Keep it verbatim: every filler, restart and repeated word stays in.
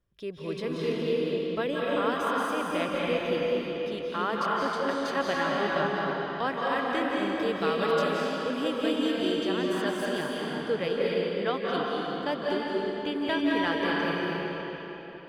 के भोजन के लिए बड़े आस से बैठते थे कि आज कुछ अच्छा बना होगा और हर दिन उनके बावर्ची उन्हें वही बेजान सब्जियां, तुरई, लौकी, कद्दू, टिंडा खिलाते थे।